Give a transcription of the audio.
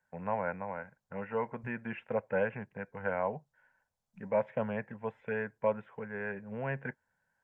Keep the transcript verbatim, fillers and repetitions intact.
Não é, não é. É um jogo de, de estratégia em tempo real. E basicamente você pode escolher um entre